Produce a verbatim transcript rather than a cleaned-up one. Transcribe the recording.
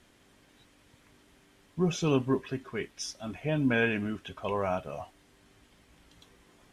Russell abruptly quits, and he and Mary move to Colorado.